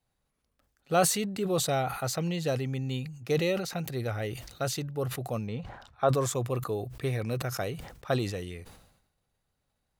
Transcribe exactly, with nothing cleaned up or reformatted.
लाचित दिवसआ आसामनि जारिमिननि गेदेर सान्थ्रि गाहाय लाचित बरफुकननि आदर्शफोरखौ फेहेरनो थाखाय फालिजायो।